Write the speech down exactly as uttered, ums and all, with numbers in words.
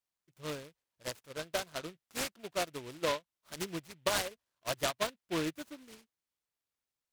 थंय रेस्टॉरंटान हाडून केक मुखार दवरलो आनी म्हजी बायल अजापान पळयतच उरली.